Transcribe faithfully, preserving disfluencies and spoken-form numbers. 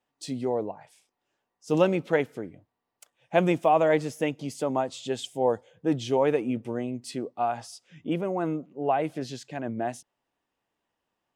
to your life. So let me pray for you. Heavenly Father, I just thank you so much just for the joy that you bring to us, even when life is just kind of messy.